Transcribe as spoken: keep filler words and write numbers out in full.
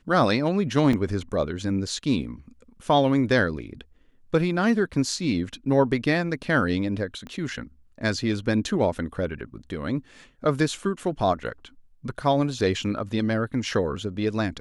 Raleigh only joined with his brothers in the scheme, following their lead, but he neither conceived nor began the carrying into execution, as he has been too often credited with doing, of this fruitful project, the colonization of the American shores of the Atlantic.